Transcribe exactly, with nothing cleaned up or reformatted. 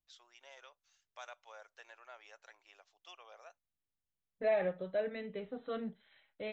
su dinero para poder tener una vida tranquila a futuro, ¿verdad? Claro, totalmente. Esos son,